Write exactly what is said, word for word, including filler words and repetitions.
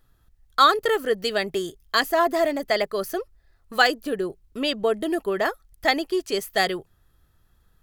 ఆంత్రవృద్ధి వంటి అసాధారణతల కోసం వైద్యుడు మీ బొడ్డును కూడా తనిఖీ చేస్తారు.